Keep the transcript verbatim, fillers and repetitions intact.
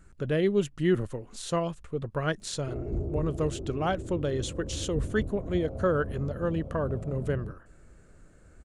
The day was beautiful, soft with a bright sun, one of those delightful days which so frequently occur in the early part of November.